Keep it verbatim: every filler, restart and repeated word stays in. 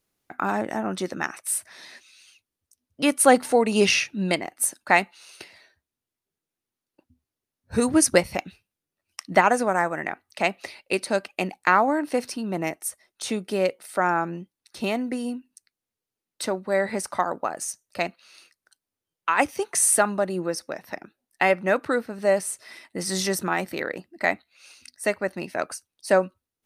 I, I don't do the maths. It's like forty-ish minutes, okay? Who was with him? That is what I want to know, okay? It took an hour and fifteen minutes to get from Canby to where his car was, okay? I think somebody was with him. I have no proof of this. This is just my theory, okay? Stick with me, folks. So